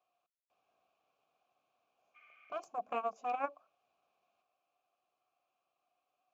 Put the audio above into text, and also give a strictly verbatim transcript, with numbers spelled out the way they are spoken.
песня про ветерок.